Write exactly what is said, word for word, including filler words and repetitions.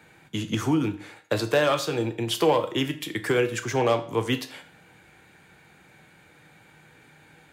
i, i huden. Altså der er også sådan en, en stor evigt kørende diskussion om, hvorvidt